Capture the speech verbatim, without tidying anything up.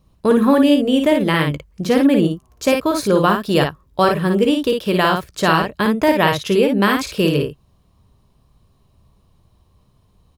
उन्होंने Netherlands, Germany, Czechoslovakia और Hungary के खिलाफ चार अंतर्राष्ट्रीय मैच खेले।